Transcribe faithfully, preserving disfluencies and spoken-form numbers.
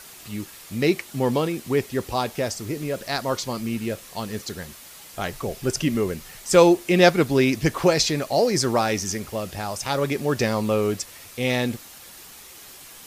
you make more money with your podcast. So hit me up at Mark Savant Media on Instagram. All right, cool. Let's keep moving. So inevitably, the question always arises in Clubhouse, how do I get more downloads? And